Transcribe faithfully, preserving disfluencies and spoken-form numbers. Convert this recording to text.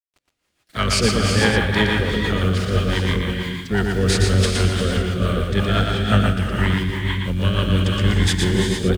I would say my dad did go to college for maybe three or four semesters, but uh, did not earn a degree. My mom went to beauty school, but